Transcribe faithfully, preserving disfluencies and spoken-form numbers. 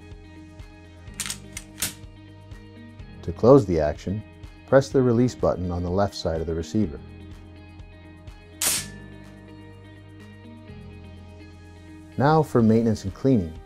To close the action, press the release button on the left side of the receiver. Now for maintenance and cleaning.